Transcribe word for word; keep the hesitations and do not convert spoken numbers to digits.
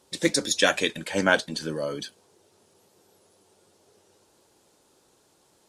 He picked up his jacket and came out into the road.